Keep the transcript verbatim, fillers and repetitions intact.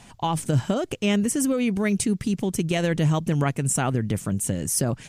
off the hook. And this is where we bring two people together to help them reconcile their differences. So